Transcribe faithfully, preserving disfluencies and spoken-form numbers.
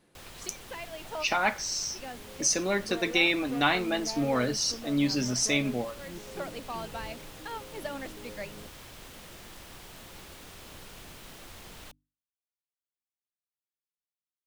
Chax is similar to the game Nine Men's Morris and uses the same board. Shortly followed by, oh, his owner's pretty great.